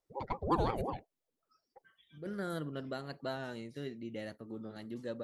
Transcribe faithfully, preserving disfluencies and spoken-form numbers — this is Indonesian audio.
Bener, bener banget bang. Itu di daerah pegunungan juga